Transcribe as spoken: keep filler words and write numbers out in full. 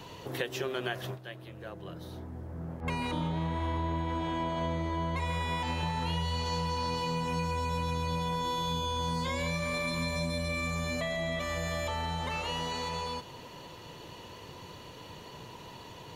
Catch you on the next one. Thank you and God bless.